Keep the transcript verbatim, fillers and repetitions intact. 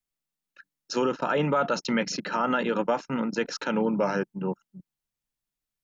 Es wurde vereinbart, dass die Mexikaner ihre Waffen und sechs Kanonen behalten durften.